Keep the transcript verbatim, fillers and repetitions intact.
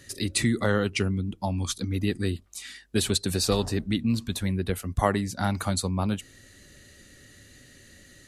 A two-hour adjournment almost immediately. This was to facilitate meetings between the different parties and council management.